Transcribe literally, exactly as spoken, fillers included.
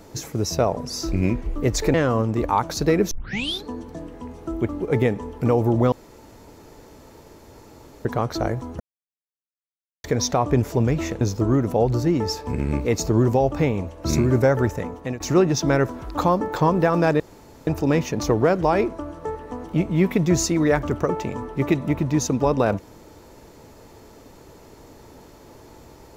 for the cells. Mm-hmm. It's going down the oxidative, which again, an overwhelming oxide. It's going to stop inflammation. Is the root of all disease. Mm-hmm. It's the root of all pain. It's mm-hmm. the root of everything. And it's really just a matter of calm, calm down that inflammation. So red light, you, you could do C-reactive protein. You could, you could do some blood lab.